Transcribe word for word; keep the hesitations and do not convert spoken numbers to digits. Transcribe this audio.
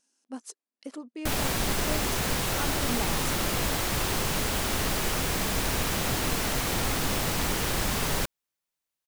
But it'll be about something less.